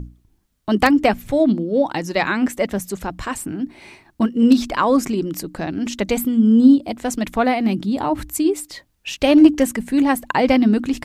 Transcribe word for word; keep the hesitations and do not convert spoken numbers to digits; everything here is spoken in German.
Und dank der FOMO, also der Angst, etwas zu verpassen und nicht ausleben zu können, stattdessen nie etwas mit voller Energie aufziehst, ständig das Gefühl hast, all deine Möglichkeiten